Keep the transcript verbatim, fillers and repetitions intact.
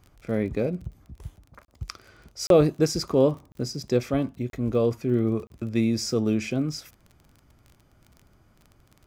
Very good. So this is cool. This is different. You can go through these solutions.